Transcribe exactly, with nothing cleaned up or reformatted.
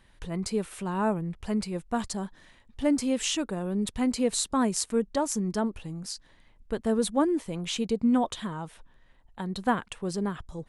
Plenty of flour and plenty of butter, plenty of sugar and plenty of spice for a dozen dumplings, but there was one thing she did not have, and that was an apple.